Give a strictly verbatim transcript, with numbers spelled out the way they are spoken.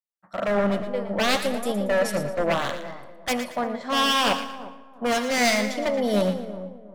รู้นิดนึงว่าจริงๆโดยส่วนตัวเป็นคนชอบเนื้องานที่มันมี